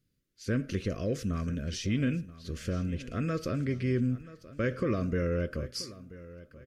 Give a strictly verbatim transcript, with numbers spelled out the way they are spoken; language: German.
Sämtliche Aufnahmen erschienen, sofern nicht anders angegeben, bei Columbia Records.